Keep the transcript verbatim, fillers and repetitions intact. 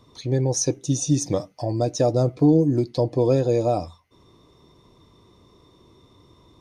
Prime mon scepticisme : en matière d'impôts, le temporaire est rare.